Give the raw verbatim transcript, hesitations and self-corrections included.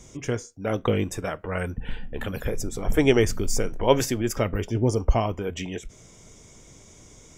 interest now going to that brand and kind of collecting. So I think it makes good sense. But obviously with this collaboration, it wasn't part of the Genius